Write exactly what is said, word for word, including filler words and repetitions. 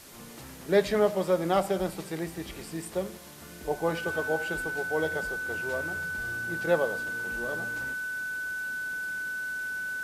Лечиме позади нас еден социјалистички систем, по кој што како општество пополека се откажуваме и треба да се откажуваме.